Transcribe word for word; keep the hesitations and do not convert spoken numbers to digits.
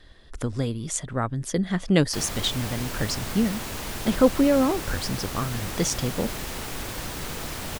"The lady," said Robinson, "hath no suspicion of any person here. I hope we are all persons of honour at this table."